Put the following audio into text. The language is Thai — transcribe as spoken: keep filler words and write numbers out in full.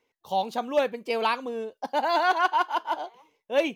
ของชำร่วยเป็นเจลล้างมือ เฮ้ย